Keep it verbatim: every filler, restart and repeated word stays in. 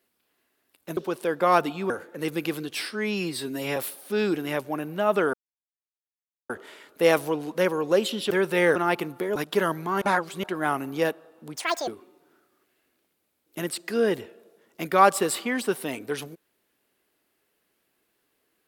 and with their God that you are, and they've been given the trees, and they have food, and they have one another. They have they have a relationship. They're there, and I can barely like, get our mind wrapped around, and yet we try to. And it's good. And God says, here's the thing. There's